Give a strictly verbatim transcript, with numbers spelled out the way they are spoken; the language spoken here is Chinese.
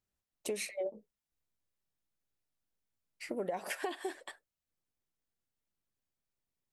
就是是不是聊过？